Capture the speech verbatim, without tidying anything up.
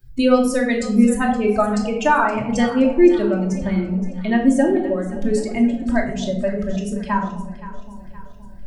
The old servant to whose hut he had gone to get dry evidently approved of Owen's plan, and of his own accord proposed to enter the partnership by the purchase of cattle.